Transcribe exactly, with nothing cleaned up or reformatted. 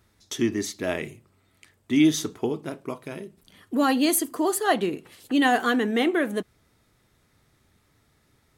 to this day. Do you support that blockade? Why, yes, of course I do. You know, I'm a member of the